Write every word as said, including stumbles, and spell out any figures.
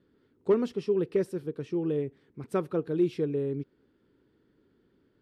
כל מה שקשור לכסף וקשור למצב כלכלי של